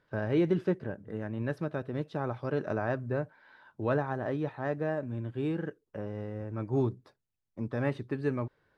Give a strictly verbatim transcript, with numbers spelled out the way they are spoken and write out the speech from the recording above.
فهي دي الفكرة، يعني الناس ما تعتمدش على حوار الألعاب ده ولا على أي حاجة من غير آه، مجهود. انت ماشي بتبذل مجهود